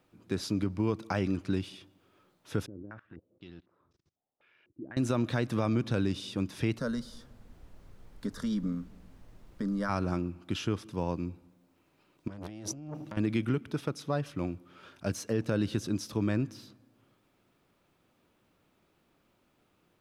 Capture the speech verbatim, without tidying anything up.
dessen Geburt eigentlich für verwerflich gilt. Die Einsamkeit war mütterlich und väterlich getrieben, bin jahrelang geschürft worden. Mein Wesen eine geglückte Verzweiflung als elterliches Instrument.